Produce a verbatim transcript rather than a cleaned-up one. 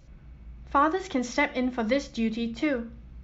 Fathers can step in for this duty too.